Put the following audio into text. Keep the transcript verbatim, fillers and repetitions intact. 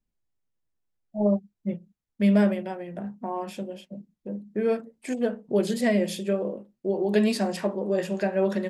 哦，明明白明白明白。哦，是的，是的，对，因为就是我之前也是就，我我跟你想的差不多，我也是，我感觉我肯定